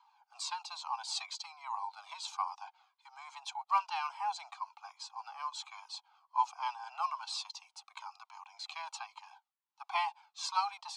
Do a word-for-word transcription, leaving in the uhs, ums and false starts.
and centres on a sixteen-year-old and his father who move into a run-down housing complex on the outskirts of an anonymous city to become the building's caretaker. The pair slowly discover